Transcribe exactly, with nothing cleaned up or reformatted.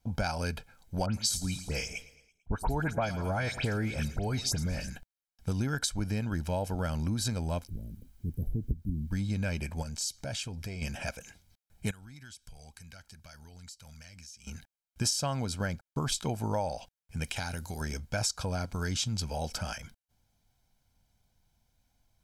ballad One Sweet Day. Recorded by Mariah Carey and Boyz two Men, the lyrics within revolve around losing a loved one with the hope of being reunited one special day in heaven. In a reader's poll conducted by Rolling Stone magazine, this song was ranked first overall in the category of best collaborations of all time.